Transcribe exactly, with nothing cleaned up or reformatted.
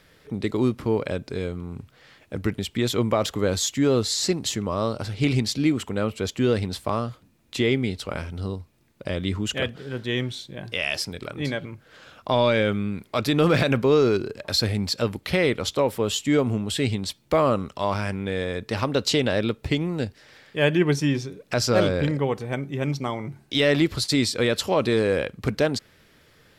Det går ud på, at, øhm, at Britney Spears åbenbart skulle være styret sindssygt meget. Altså hele hendes liv skulle nærmest være styret af hendes far. Jamie, tror jeg, han hed. Jeg lige husker. Ja, eller James, ja. Ja, sådan et eller andet. En af dem. Og, øhm, og det er noget med, at han er både altså, hendes advokat og står for at styre, om hun må se hendes børn, og han, øh, det er ham, der tjener alle pengene. Ja, lige præcis. Altså, alle penge går til han, i hans navn. Ja, lige præcis. Og jeg tror, det på dansk